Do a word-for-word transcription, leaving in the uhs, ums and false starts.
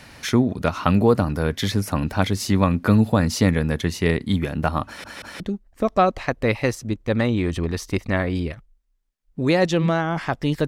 十五的韩国党的支持层，他是希望更换现任的这些议员的哈。فقط حتى يحس بالتميز والاستثنائية ويا جماعة حقيقة